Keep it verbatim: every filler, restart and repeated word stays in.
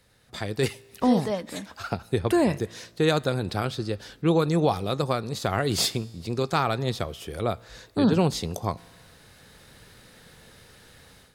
排队。哦，对对对，要排队，就要等很长时间。如果你晚了的话，你小孩已经已经都大了，念小学了，有这种情况。嗯